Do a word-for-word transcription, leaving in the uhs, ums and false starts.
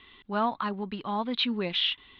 Well, I will be all that you wish.